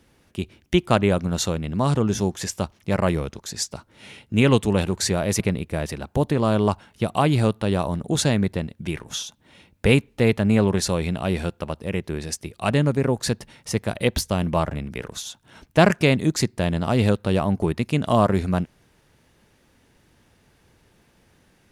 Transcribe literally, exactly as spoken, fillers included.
pikadiagnosoinnin mahdollisuuksista ja rajoituksista. Nielutulehduksia esiken-ikäisillä potilailla ja aiheuttaja on useimmiten virus. Peitteitä nielurisoihin aiheuttavat erityisesti adenovirukset sekä Epstein-Barrin virus. Tärkein yksittäinen aiheuttaja on kuitenkin A-ryhmän